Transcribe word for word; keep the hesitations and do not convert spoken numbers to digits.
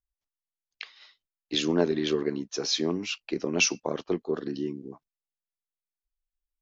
És una de les organitzacions que dóna suport al Correllengua.